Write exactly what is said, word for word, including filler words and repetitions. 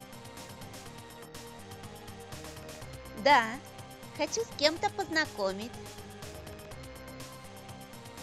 Да, хочу с кем-то познакомить.